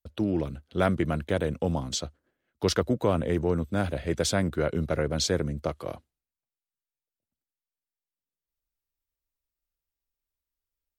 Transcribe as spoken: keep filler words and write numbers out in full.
Tuulan lämpimän käden omaansa, koska kukaan ei voinut nähdä heitä sänkyä ympäröivän sermin takaa.